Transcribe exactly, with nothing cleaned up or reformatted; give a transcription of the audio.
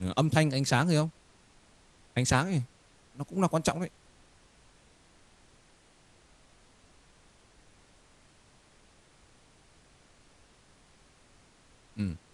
Âm thanh, ánh sáng thấy không? Ánh sáng này nó cũng là quan trọng đấy. Ừ.